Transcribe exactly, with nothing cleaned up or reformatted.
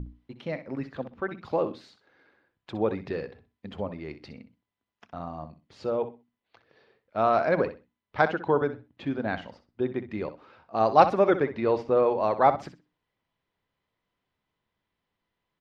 he can't at least come pretty close to what he did in twenty eighteen. Um, so uh, anyway, Patrick Corbin to the Nationals. Big, big deal. Uh, lots of other big deals, though. Uh, Robinson